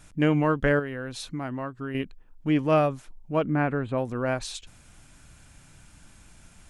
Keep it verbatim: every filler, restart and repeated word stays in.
No more barriers, my Marguerite. We love, what matters all the rest?